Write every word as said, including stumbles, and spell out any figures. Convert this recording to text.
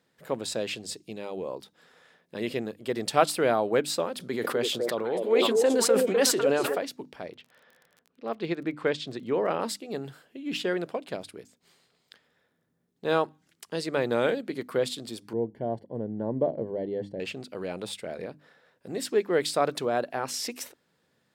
conversations in our world. Now, you can get in touch through our website, bigger questions dot org, or you can send us a message on our Facebook page. We'd love to hear the big questions that you're asking and who you're sharing the podcast with. Now, as you may know, Bigger Questions is broadcast on a number of radio stations around Australia. And this week we're excited to add our sixth